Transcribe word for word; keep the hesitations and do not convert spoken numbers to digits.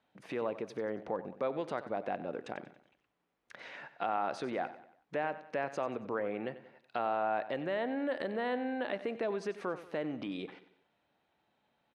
feel like it's very important, but we'll talk about that another time. Uh, so yeah, that that's on the brain. Uh, and then and then I think that was it for Effendi.